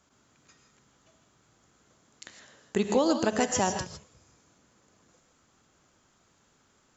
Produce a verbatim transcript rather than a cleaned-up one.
Приколы про котят.